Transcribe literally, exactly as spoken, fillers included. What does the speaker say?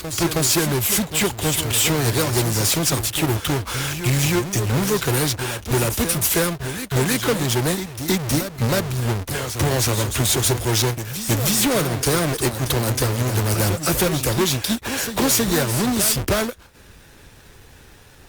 potentielles futures constructions et réorganisations s'articulent autour du vieux et nouveau collège, de la petite ferme, de l'école des Genêts et des Mabillons. Pour en savoir plus sur ce projet et vision à long terme, écoutons l'interview de Madame Afamita Rojiki, conseillère municipale